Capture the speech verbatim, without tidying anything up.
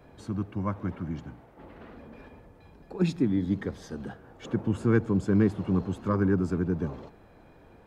съда това, което виждам. Кой ще ви вика в съда? Ще посъветвам семейството на пострадалия да заведе дело.